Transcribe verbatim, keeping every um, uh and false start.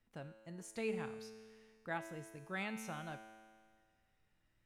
them in the State House. Grassley's the grandson of